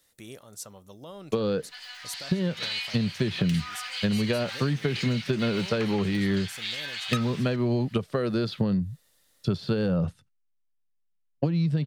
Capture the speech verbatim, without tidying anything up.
be on some of the loan but tent and fishing, and we got three fishermen sitting at the table here, and we'll, maybe we'll defer this one to Seth. What do you think